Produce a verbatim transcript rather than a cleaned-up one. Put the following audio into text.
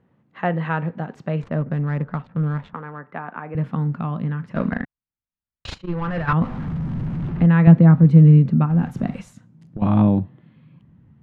had had that space open right across from the restaurant I worked at. I get a phone call in October. She wanted out, and I got the opportunity to buy that space. Wow.